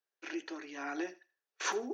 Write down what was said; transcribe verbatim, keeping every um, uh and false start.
territoriale fu